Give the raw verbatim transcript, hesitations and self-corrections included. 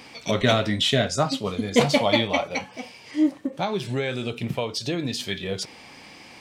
or guarding sheds. That's what it is. That's why you like them. I was really looking forward to doing this video.